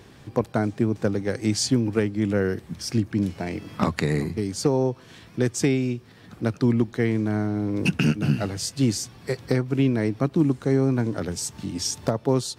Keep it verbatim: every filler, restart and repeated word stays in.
importante ho talaga is yung regular sleeping time. Okay. Okay. So, let's say, natulog kayo ng, ng alas diyes. Every night, matulog kayo ng alas diyes. Tapos,